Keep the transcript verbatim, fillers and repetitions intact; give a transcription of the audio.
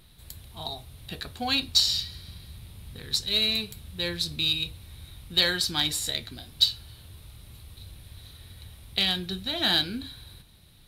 I'll pick a point. There's A, there's B, there's my segment. And then